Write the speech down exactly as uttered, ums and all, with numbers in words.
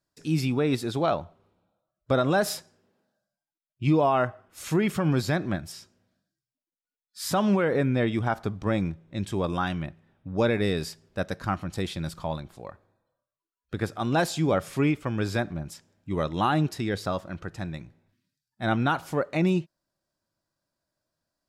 easy ways as well. But unless you are free from resentments, somewhere in there you have to bring into alignment what it is that the confrontation is calling for. Because unless you are free from resentments, you are lying to yourself and pretending. And I'm not for any